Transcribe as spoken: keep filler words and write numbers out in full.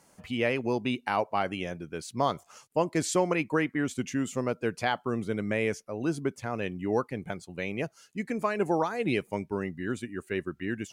P A will be out by the end of this month. Funk has so many great beers to choose from at their tap rooms in Emmaus, Elizabethtown, and York in Pennsylvania. You can find a variety of Funk Brewing beers at your favorite beer distribution